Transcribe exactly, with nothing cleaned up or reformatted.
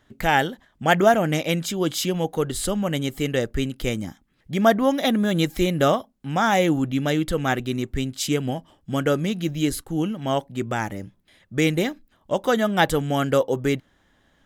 Kal, madwarone en chiwo chiemo kod somo ne nyithindo e piny Kenya. Gima duong' en miyo nyithindo maaye udi ma yuto margi ni piny chiemo mondo mi gidhi e skul ma ok gibare. Bende, okonyo ng'ato mondo obed